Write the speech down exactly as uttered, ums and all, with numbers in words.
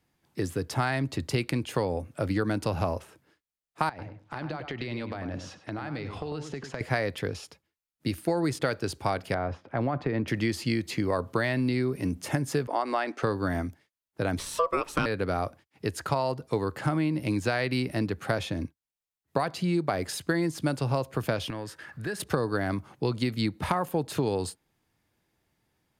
is the time to take control of your mental health. Hi, I'm Doctor Daniel Binus, and I'm a holistic psychiatrist. Before we start this podcast, I want to introduce you to our brand new intensive online program that I'm super excited about. It's called Overcoming Anxiety and Depression. Brought to you by experienced mental health professionals, this program will give you powerful tools